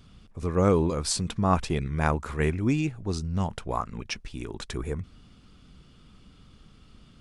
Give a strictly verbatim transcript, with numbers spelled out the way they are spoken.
The role of Saint Martin malgré lui was not one which appealed to him.